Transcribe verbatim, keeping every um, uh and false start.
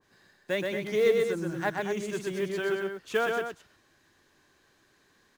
Thank, Thank you, kids, and happy Easter to you too. Church.